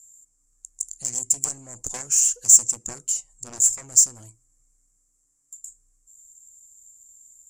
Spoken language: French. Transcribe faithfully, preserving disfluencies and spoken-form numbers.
Elle est également proche, à cette époque, de la franc-maçonnerie.